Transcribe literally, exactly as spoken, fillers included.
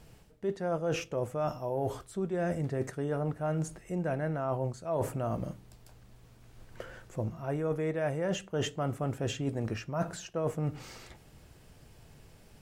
bittere Stoffe auch zu dir integrieren kannst in deine Nahrungsaufnahme. Vom Ayurveda her spricht man von verschiedenen Geschmacksstoffen.